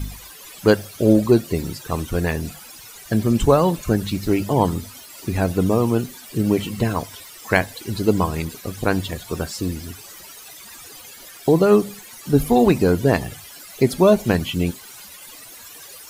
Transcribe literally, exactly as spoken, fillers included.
But all good things come to an end, and from twelve twenty-three on, we have the moment in which doubt crept into the mind of Francesco d'Assisi. Although, before we go there, it's worth mentioning